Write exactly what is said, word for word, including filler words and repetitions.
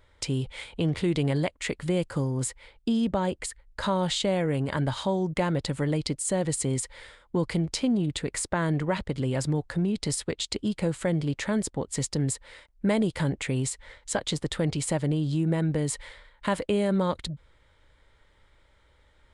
including electric vehicles, e-bikes, car sharing, and the whole gamut of related services, will continue to expand rapidly as more commuters switch to eco-friendly transport systems. Many countries, such as the twenty-seven E U members, have earmarked